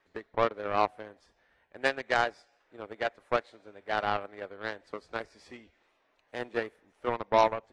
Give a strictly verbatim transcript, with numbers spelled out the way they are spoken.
a big part of their offense. And then the guys, you know, they got deflections and they got out on the other end. So it's nice to see N J throwing the ball up to